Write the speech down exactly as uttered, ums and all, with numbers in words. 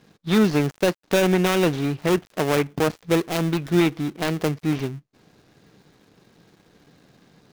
Using such terminology helps avoid possible ambiguity and confusion.